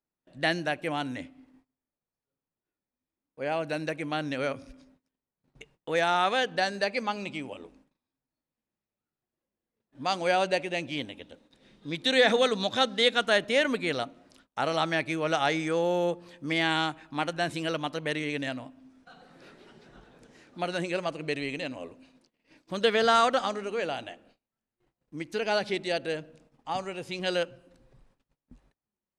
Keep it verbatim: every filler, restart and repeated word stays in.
දැන් දකිමන්නේ. ඔයාව දැන් දකිමන්නේ ඔය ඔයාව දැන් දැකි මං කිව්වලු. මං ඔයාව දැකි දැන් කියන එකට. මිතුරු ඇහුවලු මොකක්ද ඒ කතාවේ තේරුම කියලා. අර ළමයා කිව්වලු අයියෝ මෙයා මට දැන් සිංහල මතක බැරි වෙගෙන යනවා. මට දැන් සිංහල මතක බැරි වෙගෙන යනවලු. හොඳ වෙලාවට අනුරට වෙලා නැහැ. මිත්‍ර කාලක් හිටියට අනුරට සිංහල